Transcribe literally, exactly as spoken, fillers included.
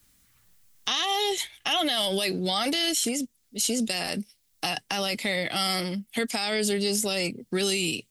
I I don't know. Like Wanda, she's she's bad. I, I like her. Um, her powers are just like really